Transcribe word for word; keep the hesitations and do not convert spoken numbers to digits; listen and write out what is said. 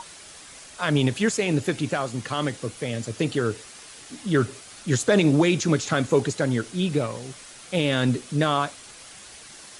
I mean, if you're saying the fifty thousand comic book fans, I think you're you're you're spending way too much time focused on your ego and not